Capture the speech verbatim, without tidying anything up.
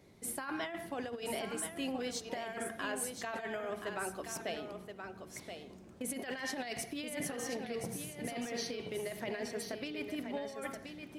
Some are following a distinguished term as Governor of the Bank of Spain. His international experience also includes membership in the Financial Stability Board,